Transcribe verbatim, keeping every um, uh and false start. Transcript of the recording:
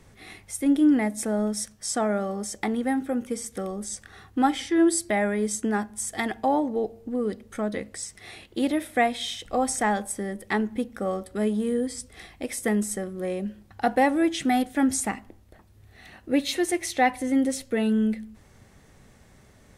stinging nettles, sorrels, and even from thistles, mushrooms, berries, nuts, and all wood products, either fresh or salted and pickled, were used extensively. A beverage made from sap, which was extracted in the spring,